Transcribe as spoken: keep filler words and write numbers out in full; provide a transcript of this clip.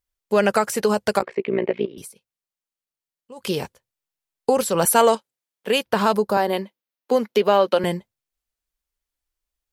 vuonna kaksituhattakaksikymmentäviisi. Lukijat: Ursula Salo, Riitta Havukainen, Puntti Valtonen,